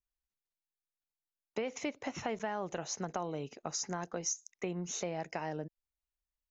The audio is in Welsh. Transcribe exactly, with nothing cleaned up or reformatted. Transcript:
Beth fydd pethau fel dros Nadolig os nag oes dim lle ar gael ynddynt?